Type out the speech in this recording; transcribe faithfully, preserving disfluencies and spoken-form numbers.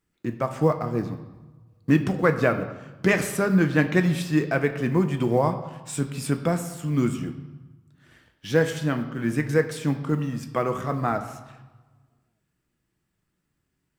Et parfois a raison. Mais pourquoi diable? Personne ne vient qualifier avec les mots du droit ce qui se passe sous nos yeux. J'affirme que les exactions commises par le Hamas